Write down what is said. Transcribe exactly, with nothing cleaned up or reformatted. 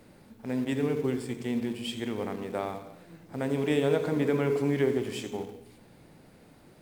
하나님 믿음을 보일 수 있게 인도해 주시기를 원합니다. 하나님 우리의 연약한 믿음을 긍휼히 여겨 주시고